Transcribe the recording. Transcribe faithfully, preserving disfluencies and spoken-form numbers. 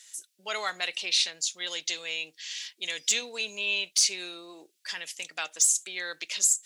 what are our medications really doing? You know, do we need to kind of think about the spear? Because